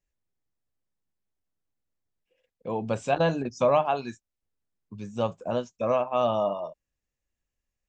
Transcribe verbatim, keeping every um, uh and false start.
بس انا اللي بصراحه اللي بالظبط انا بصراحه